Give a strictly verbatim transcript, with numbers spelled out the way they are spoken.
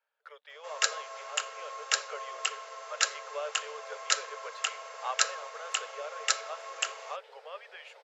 કૃતિઓ આપણા ઇતિહાસની અનન્ય કડીઓ છે અને એકવાર તેઓ જતી રહે પછી આપણે આપણા સહિયારા ઇતિહાસનો એક ભાગ ગુમાવી દઈશું.